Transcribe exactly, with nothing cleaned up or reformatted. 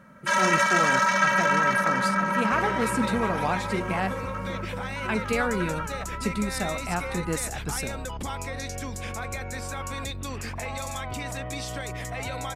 twenty-fourth of February first. If you haven't listened to it or watched it yet, I dare you to do so after this episode.